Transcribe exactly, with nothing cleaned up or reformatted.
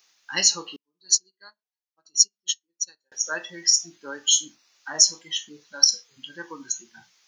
Eishockey-Bundesliga war die siebte Spielzeit der zweithöchsten deutschen Eishockeyspielklasse unter der Bundesliga.